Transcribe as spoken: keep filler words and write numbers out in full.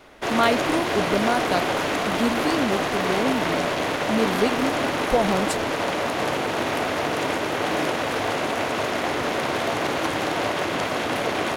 Micro ਉੱਦਮਾਂ ਤੱਕ ਗਿਰਵੀ ਮੁਕਤ loan ਦੀ ਨਿਰਵਿਘਨ ਪਹੁੰਚ।